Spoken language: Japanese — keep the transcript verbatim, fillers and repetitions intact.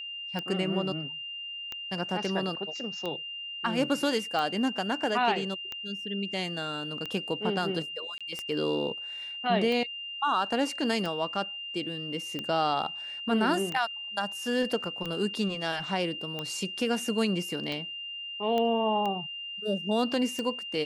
ひゃくねんもの、うんうんうん、なんか建物の。こっちもそう。あ、うん、やっぱそうですか。で、なんか中だけリノベーションするみたいなのが結構パターンとして多いんですけど、うんうん、で、まあ、新しくないのは分かってるんですが、まあ、なんせあの夏とかこの雨季にな入るともう湿気がすごいんですよね。おー。もう本当にすごくて、